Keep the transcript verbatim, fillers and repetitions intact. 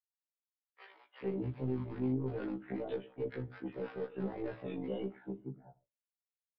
El uso del individuo de manipular objetos y proporcionar la seguridad explícita.